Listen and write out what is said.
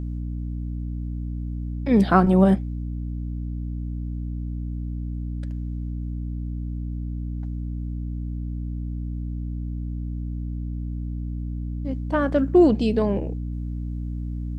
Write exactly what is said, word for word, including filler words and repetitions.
嗯，好，你问。最大的陆地动物，